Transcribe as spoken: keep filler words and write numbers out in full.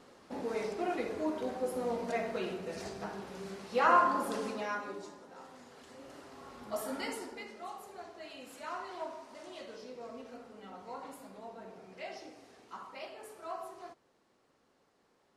Koji je prvi put upoznalo preko interneta, javno zabrinjavajući podatak. osamdeset pet procenata je izjavilo da nije doživao nikakvu nelagodnost na globalnoj mreži, a petnaest procenata